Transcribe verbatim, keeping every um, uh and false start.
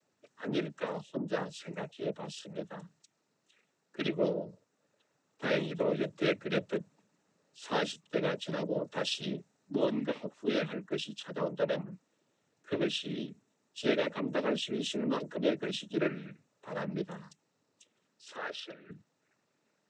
아닐까 혼자 생각해 봤습니다. 그리고 다행히도 여태 그랬듯 사십 대가 지나고 다시 뭔가 후회할 것이 찾아온다면 그것이 제가 감당할 수 있을 만큼의 것이기를 바랍니다. 사실